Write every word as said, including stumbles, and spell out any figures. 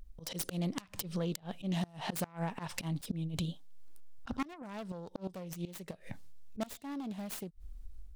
has been an active leader in her Hazara Afghan community. Upon arrival all those years ago, Meshkan and her siblings